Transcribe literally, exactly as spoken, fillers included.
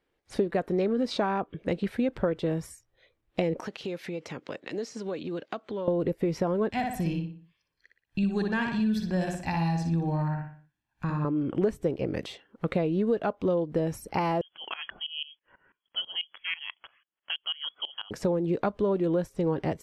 So we've got the name of the shop, thank you for your purchase, and click here for your template. And this is what you would upload if you're selling on Etsy. You would not use this as your um, listing image. Okay, you would upload this as, so when you upload your listing on Etsy,